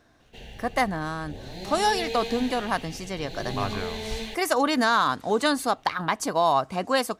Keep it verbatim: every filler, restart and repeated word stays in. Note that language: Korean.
그때는 토요일도 등교를 하던 시절이었거든요. 맞아요. 그래서 우리는 오전 수업 딱 마치고 대구에서